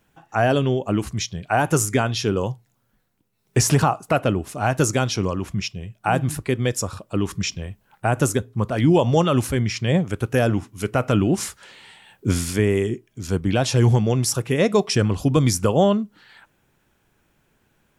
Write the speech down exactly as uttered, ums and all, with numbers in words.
היה לנו אלוף משנה, היה את הסגן שלו, סליחה, תת אלוף, היה את הסגן שלו אלוף משנה, היה את מפקד מצח אלוף משנה, היה את הסגן, זאת אומרת, היו המון אלופי משנה ותת אלוף, ובגלל שהיו המון משחקי אגו, כשהם הלכו במסדרון,